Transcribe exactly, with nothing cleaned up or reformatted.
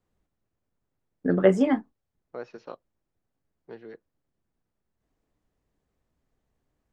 Le Brésil? Ouais, c'est ça. Bien joué.